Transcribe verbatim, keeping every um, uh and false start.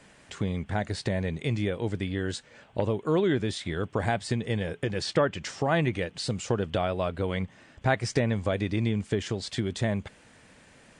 between Pakistan and India over the years, although earlier this year, perhaps in, in, a, in a start to trying to get some sort of dialogue going, Pakistan invited Indian officials to attend